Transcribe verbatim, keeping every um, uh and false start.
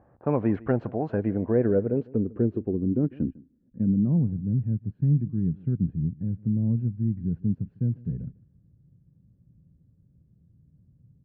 Some of these principles have even greater evidence than the principle of induction, and the knowledge of them has the same degree of certainty as the knowledge of the existence of sense data.